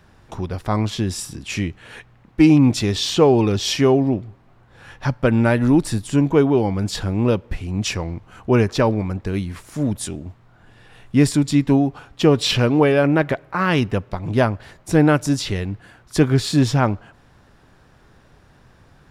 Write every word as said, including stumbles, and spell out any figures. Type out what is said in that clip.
苦的方式死去，并且受了羞辱。他本来如此尊贵，为我们成了贫穷，为了叫我们得以富足。耶稣基督就成为了那个爱的榜样。在那之前，这个世上